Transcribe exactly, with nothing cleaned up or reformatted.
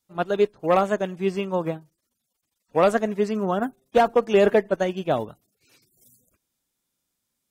मतलब ये थोड़ा सा कंफ्यूजिंग हो गया, थोड़ा सा कंफ्यूजिंग हुआ ना? क्या आपको क्लियर कट पता है कि क्या होगा?